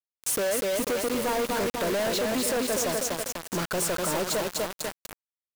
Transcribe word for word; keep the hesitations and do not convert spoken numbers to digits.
sir कितें तरी वायट घडटलें अशें दिसत आसा म्हाका सकाळच्या